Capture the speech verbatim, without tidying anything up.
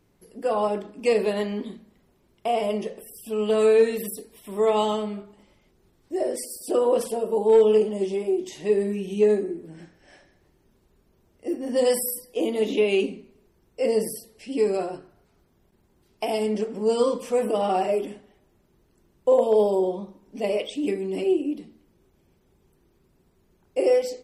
God-given and flows from the source of all energy to you. This energy is pure and will provide all that you need. It